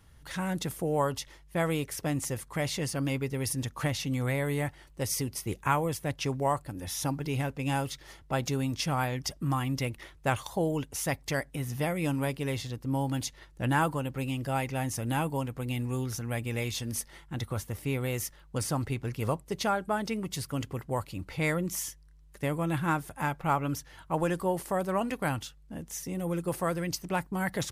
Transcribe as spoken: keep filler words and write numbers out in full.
can't afford very expensive creches, or maybe there isn't a creche in your area that suits the hours that you work, and there's somebody helping out by doing child minding. That whole sector is very unregulated at the moment. They're now going to bring in guidelines, they're now going to bring in rules and regulations, and of course the fear is, will some people give up the child minding, which is going to put working parents, they're going to have uh, problems, or will it go further underground? It's, you know, will it go further into the black market?